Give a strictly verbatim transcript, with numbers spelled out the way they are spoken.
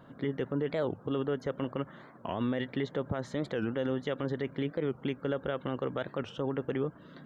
list देखते ये उपलब्ध अच्छे आपंकर merit list of first semester जोटा रोचे आप क्लिक करेंगे क्लिक कला आपंकर बारकोड शो गोटे कर